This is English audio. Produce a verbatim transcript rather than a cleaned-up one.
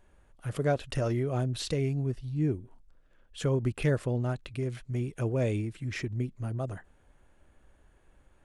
I forgot to tell you I'm staying with you, so be careful not to give me away if you should meet my mother."